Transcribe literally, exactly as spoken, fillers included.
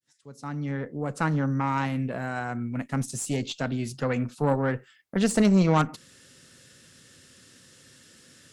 what's on your what's on your mind um, when it comes to C H Ws going forward, or just anything you want